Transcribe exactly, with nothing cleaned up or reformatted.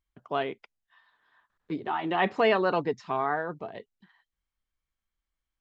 like, you know, I I play a little guitar, but